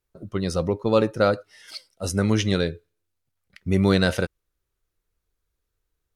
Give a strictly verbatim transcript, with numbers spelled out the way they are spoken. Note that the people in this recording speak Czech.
úplně zablokovali trať a znemožnili mimo jiné